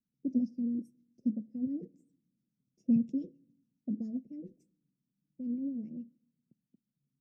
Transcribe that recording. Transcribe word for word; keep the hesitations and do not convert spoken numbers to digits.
additions to the Polonaise, Turkey, the Balkans, and Norway.